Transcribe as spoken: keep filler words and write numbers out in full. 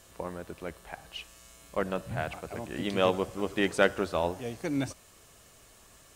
formatted like patch, or not patch, but like email with, with the exact result. Yeah, you couldn't necessarily